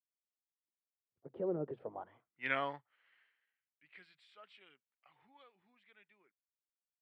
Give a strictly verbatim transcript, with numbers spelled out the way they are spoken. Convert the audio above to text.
We're killing hookers for money. You know? Because it's such a... Who, who's going to do it?